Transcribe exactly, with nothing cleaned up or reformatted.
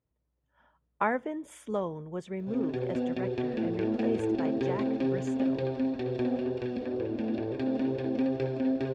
Arvin Sloane was removed as director and replaced by Jack Bristow.